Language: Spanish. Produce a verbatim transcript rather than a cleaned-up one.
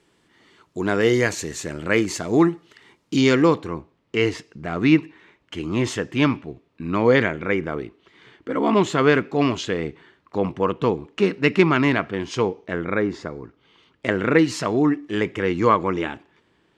Una de ellas es el rey Saúl y el otro es David, que en ese tiempo no era el rey David. Pero vamos a ver cómo se comportó, qué, de qué manera pensó el rey Saúl. El rey Saúl le creyó a Goliat.